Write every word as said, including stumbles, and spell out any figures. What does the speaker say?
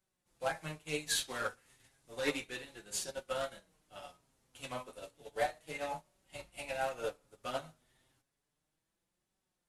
Blackman case where the lady bit into the Cinnabon and uh, came up with a little rat tail hang, hanging out of the, the bun?